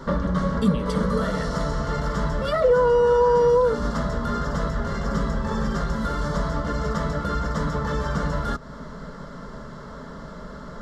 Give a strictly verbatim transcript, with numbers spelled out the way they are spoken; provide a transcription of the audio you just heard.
in YouTube land.